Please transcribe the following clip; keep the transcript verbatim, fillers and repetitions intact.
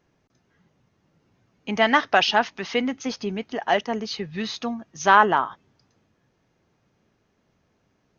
In der Nachbarschaft befindet sich die mittelalterliche Wüstung Sala.